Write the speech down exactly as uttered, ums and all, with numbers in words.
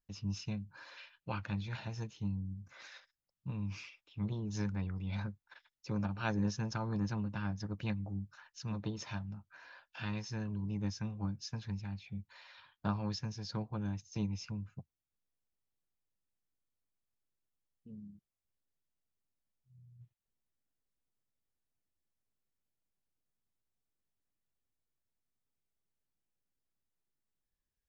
爱情线，哇，感觉还是挺，嗯，挺励志的，有点，就哪怕人生遭遇了这么大的这个变故，这么悲惨了，还是努力的生活生存下去，然后甚至收获了自己的幸福。嗯